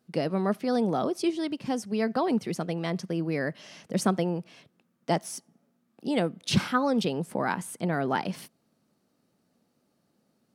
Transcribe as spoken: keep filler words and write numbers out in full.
good. When we're feeling low, it's usually because we are going through something mentally. We're there's something that's, you know, challenging for us in our life.